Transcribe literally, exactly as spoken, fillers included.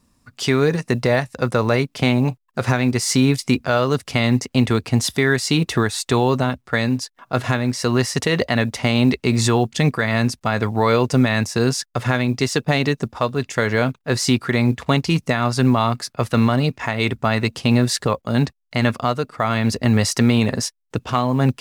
procured the death of the late king of having deceived the Earl of Kent into a conspiracy to restore that prince, of having solicited and obtained exorbitant grants by the royal demances, of having dissipated the public treasure, of secreting twenty thousand marks of the money paid by the King of Scotland, and of other crimes and misdemeanours. The Parliament